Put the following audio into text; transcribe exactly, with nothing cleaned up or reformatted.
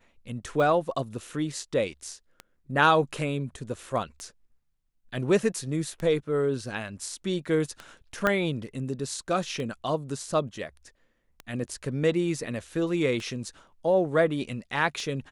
in twelve of the free states, now came to the front, and with its newspapers and speakers trained in the discussion of the subject, and its committees and affiliations already in action